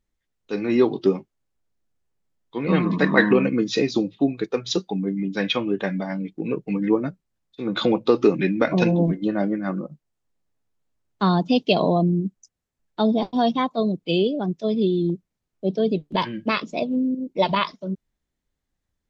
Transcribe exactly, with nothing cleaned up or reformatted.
tới người yêu của Tường. Có nghĩa Ờ, là mình tách bạch luôn đấy, mình sẽ dùng full cái tâm sức của mình mình dành cho người đàn bà, người phụ nữ của mình luôn á, chứ mình không còn tơ tưởng đến bạn thân của mình ồ, như nào như nào nữa. ờ, thế kiểu ừm, ông sẽ hơi khác tôi một tí, còn tôi thì với tôi thì bạn Ừ. bạn sẽ là bạn, còn